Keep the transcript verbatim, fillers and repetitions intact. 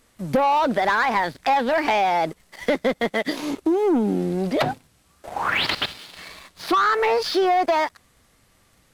dog that I have ever had. mm. Farmers hear that